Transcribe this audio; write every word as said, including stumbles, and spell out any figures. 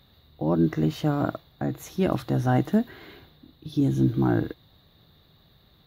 ordentlicher als hier auf der Seite. Hier sind mal